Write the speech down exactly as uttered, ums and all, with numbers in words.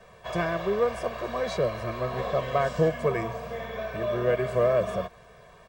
Time we run some commercials, and when we come back, hopefully, you'll be ready for us.